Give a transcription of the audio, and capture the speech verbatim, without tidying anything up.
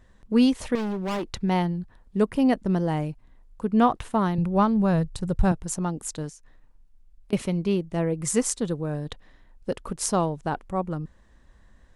We three white men, looking at the Malay, could not find one word to the purpose amongst us, if indeed there existed a word that could solve that problem.